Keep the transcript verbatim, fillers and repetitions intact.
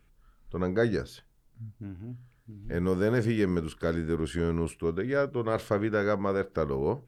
τον αγκάγιασε. Mm-hmm. Mm-hmm. Ενώ δεν έφυγε με τους καλύτερους Ιωνούς τότε για τον ΑΒΓ λόγο.